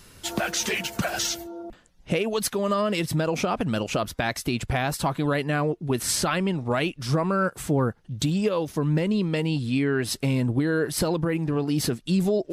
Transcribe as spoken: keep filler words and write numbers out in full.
Backstage Pass. Hey, what's going on? It's Metal Shop and Metal Shop's Backstage Pass, talking right now with Simon Wright, drummer for Dio for many, many years, and we're celebrating the release of Evil